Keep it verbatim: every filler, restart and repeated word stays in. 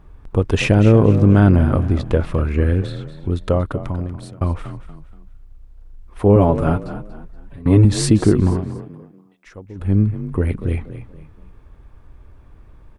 But the shadow of the manner of these Defarges was dark upon himself. For all that, and in his secret mind, it troubled him greatly.